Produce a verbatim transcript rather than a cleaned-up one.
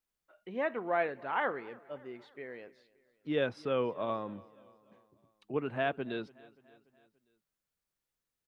He had to write a diary of, of the experience. Yeah, so um, what had happened is